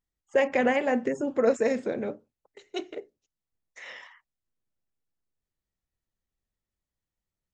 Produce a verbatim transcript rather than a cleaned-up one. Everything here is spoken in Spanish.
Sacar adelante su proceso, ¿no?